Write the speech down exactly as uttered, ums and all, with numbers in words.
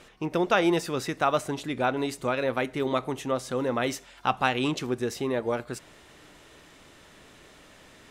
Então tá aí, né, se você tá bastante ligado na história, né, vai ter uma continuação, né, mais aparente, vou dizer assim, né, agora com essa...